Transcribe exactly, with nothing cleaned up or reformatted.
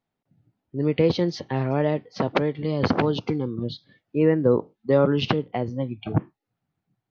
The mutations are added separately as positive numbers even though they are listed as negative.